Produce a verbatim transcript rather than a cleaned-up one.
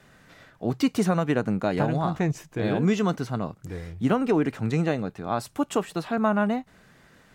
오티티 산업이라든가 영화, 콘텐츠들, 네, 어뮤즈먼트 산업 네. 이런 게 오히려 경쟁자인 것 같아요. 아 스포츠 없이도 살만하네?